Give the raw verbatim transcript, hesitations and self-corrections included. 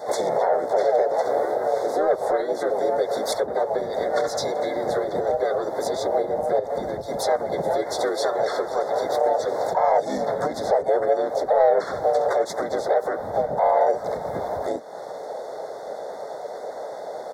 team how we play together. Is there a phrase or theme that keeps coming up in, in these team meetings or anything like that, or the position meetings that either keeps having to get fixed or something that Coach Lundy keeps preaching? Uh, he preaches like every other uh, coach preaches effort. Uh, he,